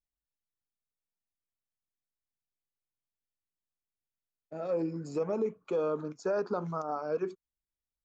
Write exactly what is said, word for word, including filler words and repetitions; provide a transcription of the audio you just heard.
آه، الزمالك آه، من ساعة لما عرفت